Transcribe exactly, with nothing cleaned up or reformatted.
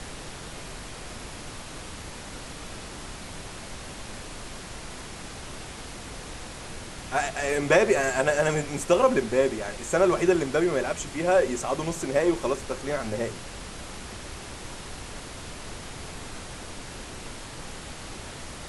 امبابي، انا انا مستغرب لامبابي، يعني السنه الوحيده اللي امبابي ما يلعبش فيها يصعدوا نص نهائي وخلاص داخلين على النهائي.